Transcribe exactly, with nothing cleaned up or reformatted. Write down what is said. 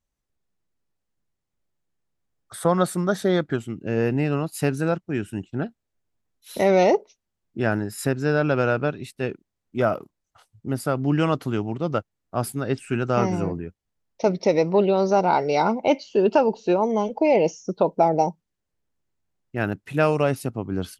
Sonrasında şey yapıyorsun. E, neydi onu? Sebzeler koyuyorsun içine. Evet. Yani sebzelerle beraber işte ya mesela bulyon atılıyor burada da aslında et suyuyla daha güzel Hmm. oluyor. Tabii tabii bulyon zararlı ya. Et suyu, tavuk suyu ondan koyarız stoklardan. Yani pilav rice yapabilirsin